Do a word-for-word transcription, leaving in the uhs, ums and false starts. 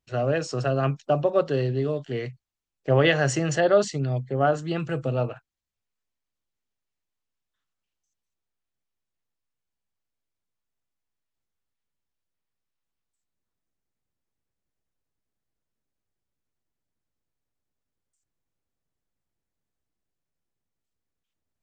¿sabes? O sea, tam- tampoco te digo que, que vayas así en cero, sino que vas bien preparada.